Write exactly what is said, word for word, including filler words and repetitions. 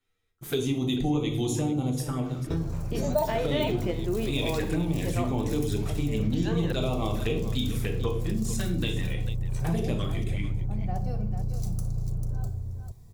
Faisiez vos dépôts avec vos salles dans la petite enveloppe. Et avec le temps, mais à ce compte-là, vous a coûté des milliers de dollars en frais, puis vous ne faites pas une scène d'intérêt. Avec la banque Q.